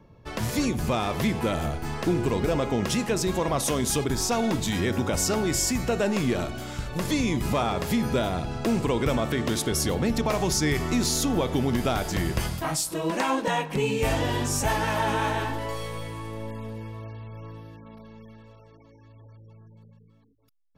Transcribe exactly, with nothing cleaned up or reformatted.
Viva a Vida! Um programa com dicas e informações sobre saúde, educação e cidadania. Viva a Vida! Um programa feito especialmente para você e sua comunidade. Pastoral da Criança.